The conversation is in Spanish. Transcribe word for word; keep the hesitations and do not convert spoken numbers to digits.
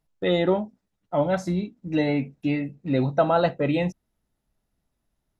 pero aún así le, que, le gusta más la experiencia